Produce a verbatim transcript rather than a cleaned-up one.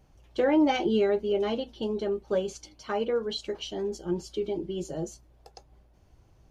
During that year, the United Kingdom placed tighter restrictions on student visas.